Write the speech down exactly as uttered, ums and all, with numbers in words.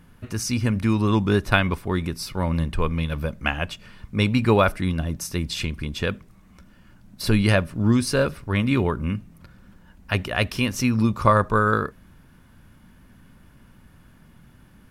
to see him do a little bit of time before he gets thrown into a main event match. Maybe go after United States Championship. So you have Rusev, Randy Orton. I, I can't see Luke Harper.